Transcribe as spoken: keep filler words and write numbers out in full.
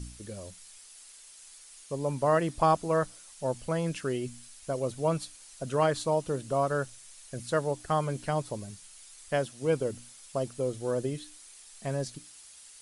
to go. The Lombardy poplar or plane tree that was once a drysalter's daughter and several common councilmen has withered like those worthies, and is